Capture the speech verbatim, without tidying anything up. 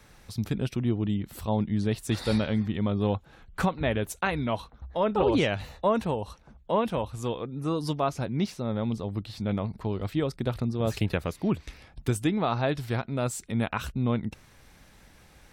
aus dem Fitnessstudio, wo die Frauen Ü sechzig dann da irgendwie immer so, kommt Mädels, einen noch und los oh yeah. und hoch. Und hoch. So, so, so war es halt nicht, sondern wir haben uns auch wirklich dann auch Choreografie ausgedacht und sowas. Das klingt ja fast gut. Das Ding war halt, wir hatten das in der achten, neunten